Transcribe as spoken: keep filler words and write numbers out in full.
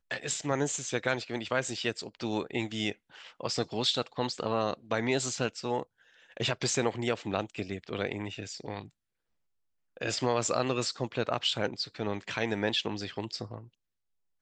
ist, man ist es ja gar nicht gewöhnt. Ich weiß nicht jetzt, ob du irgendwie aus einer Großstadt kommst, aber bei mir ist es halt so, ich habe bisher noch nie auf dem Land gelebt oder ähnliches und es ist mal was anderes, komplett abschalten zu können und keine Menschen um sich rum zu haben.